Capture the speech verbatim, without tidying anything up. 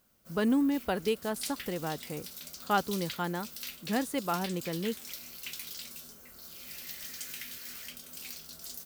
بنوں میں پردے کا سخت رواج ہے۔ خاتون خانہ گھر سے باہر نکلنے